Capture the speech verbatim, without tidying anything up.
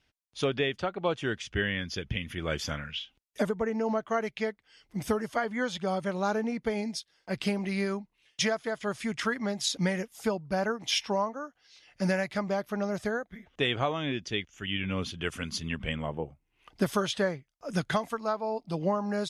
So, Dave, talk about your experience at Pain Free Life Centers. Everybody knew my Karate Kick from thirty-five years ago. I've had a lot of knee pains. I came to you. Jeff, after a few treatments, made it feel better and stronger, and then I come back for another therapy. Dave, how long did it take for you to notice a difference in your pain level? The first day. The comfort level, the warmness,